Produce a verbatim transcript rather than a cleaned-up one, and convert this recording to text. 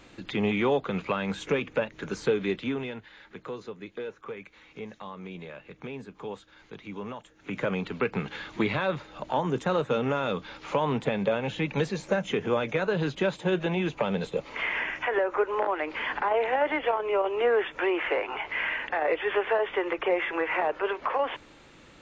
to New York and flying straight back to the Soviet Union because of the earthquake in Armenia. It means, of course, that he will not be coming to Britain. We have on the telephone now from ten Downing Street, Missus Thatcher, who I gather has just heard the news, Prime Minister. Hello, good morning. I heard it on your news briefing. Uh, it was the first indication we've had, but of course